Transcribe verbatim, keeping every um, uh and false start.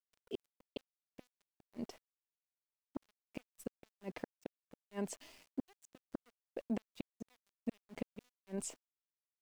Convenience